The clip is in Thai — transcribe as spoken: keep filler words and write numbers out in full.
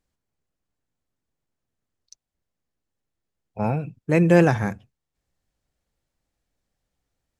อ๋อเล่นด้วยเหรอฮะ